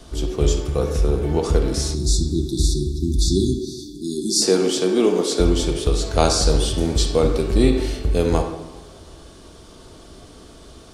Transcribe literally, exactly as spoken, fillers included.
შეიძლება ისე ვთქვათ, მოხელის ინსტიტუტის ფუნქცია. ის სერვისები, როგორც სერვისებსაც გასცემს მუნიციპალიტეტი,